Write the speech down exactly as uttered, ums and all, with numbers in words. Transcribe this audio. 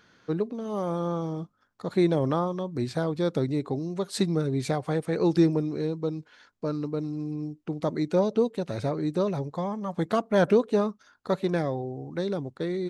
đôi lúc nó ờ, có khi nào nó nó bị sao chứ tự nhiên cũng vaccine mà vì sao phải phải ưu tiên bên bên bên bên trung tâm y tế trước chứ tại sao y tế là không có nó phải cấp ra trước chứ có khi nào đấy là một cái